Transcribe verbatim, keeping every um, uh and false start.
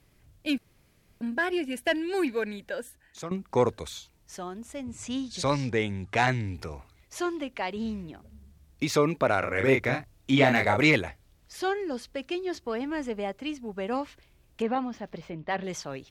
Y son varios y están muy bonitos. Son cortos. Son sencillos. Son de encanto. Son de cariño. Y son para Rebeca y Ana Gabriela. Son los pequeños poemas de Beatriz Buberov que vamos a presentarles hoy.